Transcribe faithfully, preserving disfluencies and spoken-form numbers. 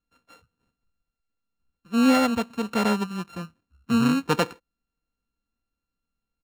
Miałem tak kilka razy w życiu. Mhm. To tak